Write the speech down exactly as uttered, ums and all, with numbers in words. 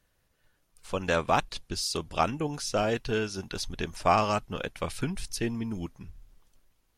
Von der Watt bis zur Brandungsseite sind es mit dem Fahrrad nur etwa fünfzehn Minuten.